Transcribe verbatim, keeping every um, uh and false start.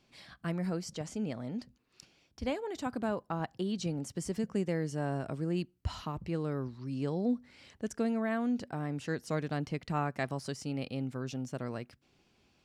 I'm your host, Jessie Nealand. Today I want to talk about uh, aging, and specifically there's a, a really popular reel that's going around. I'm sure it started on TikTok. I've also seen it in versions that are like